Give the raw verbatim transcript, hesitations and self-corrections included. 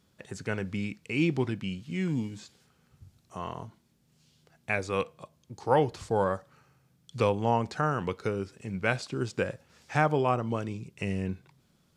is going to be able to be used um, as a growth for the long term, because investors that have a lot of money and